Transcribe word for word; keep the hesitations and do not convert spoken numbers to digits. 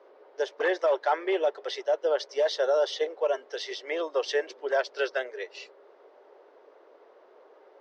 Després del canvi, la capacitat de bestiar serà de cent quaranta-sis mil dos-cents pollastres d'engreix.